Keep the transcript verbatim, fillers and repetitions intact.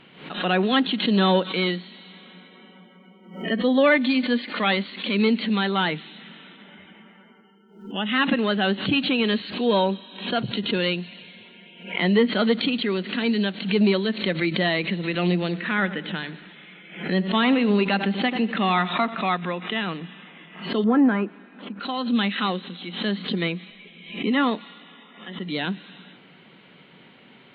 What I want you to know is that the Lord Jesus Christ came into my life. What happened was I was teaching in a school, substituting, and this other teacher was kind enough to give me a lift every day because we had only one car at the time. And then finally, when we got the second car, her car broke down. So one night, she calls my house and she says to me, you know, I said, yeah.